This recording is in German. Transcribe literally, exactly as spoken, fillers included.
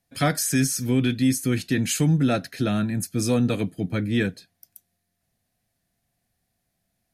Praxis wurde dies durch den Schumblat-Clan insbesondere propagiert.